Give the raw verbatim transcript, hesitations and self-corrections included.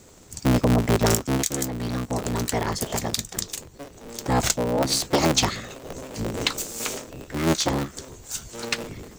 Hindi ko mabilang, hindi ko na nabilang kung ilang peraso talaga ito. Tapos, plancha. Plancha.